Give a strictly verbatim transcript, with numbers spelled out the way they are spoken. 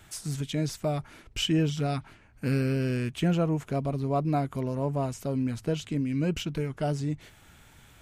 z zwycięstwa przyjeżdża ciężarówka, bardzo ładna, kolorowa, z całym miasteczkiem i my przy tej okazji